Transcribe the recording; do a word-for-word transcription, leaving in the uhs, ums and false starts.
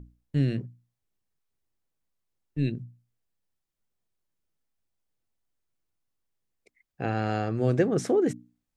嗯うん。ああ、もうでもそうです。